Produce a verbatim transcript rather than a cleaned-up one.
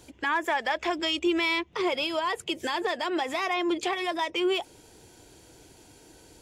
इतना ज्यादा थक गई थी मैं। अरे वाह, कितना ज्यादा मजा आ रहा है मुझे झाड़ू लगाते हुए।